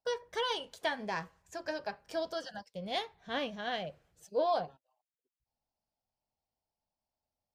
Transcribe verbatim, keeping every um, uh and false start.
から来たんだ。そっかそっか、京都じゃなくてね。はいはい。すごい。